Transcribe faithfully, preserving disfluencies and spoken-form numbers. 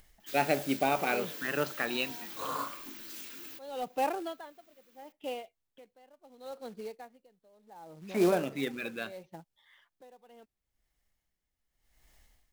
Raza equipada para los perros calientes. Bueno, los perros no tanto, porque tú sabes que, que el perro pues uno lo consigue casi que en todos lados, ¿no? Sí, bueno, sí, es verdad. Pero por ejemplo,